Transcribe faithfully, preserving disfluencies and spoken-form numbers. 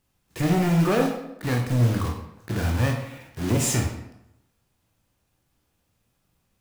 들리는 걸 그냥 듣는 거. 그 다음에 listen.